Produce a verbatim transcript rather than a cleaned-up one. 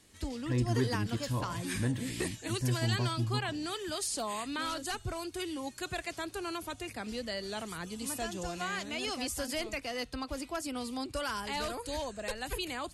Tu l'ultimo dell'anno che fai? L'ultimo dell'anno ancora non lo so, ma ho già pronto il look perché tanto non ho fatto il cambio dell'armadio di ma stagione. Ma io ho visto tanto... gente che ha detto ma quasi quasi non smonto l'albero. È ottobre, alla fine è ottobre.